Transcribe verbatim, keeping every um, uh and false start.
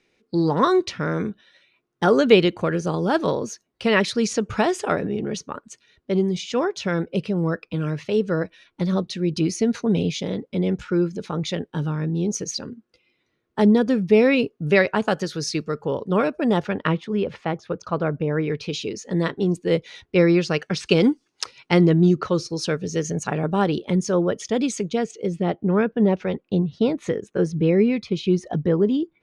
Long-term, elevated cortisol levels can actually suppress our immune response. But in the short term, it can work in our favor and help to reduce inflammation and improve the function of our immune system. Another very, very, I thought this was super cool. Norepinephrine actually affects what's called our barrier tissues. And that means the barriers like our skin and the mucosal surfaces inside our body. And so what studies suggest is that norepinephrine enhances those barrier tissues' ability